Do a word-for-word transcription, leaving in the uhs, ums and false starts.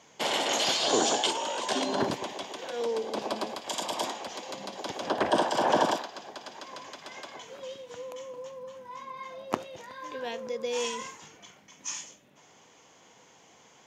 Revive they they.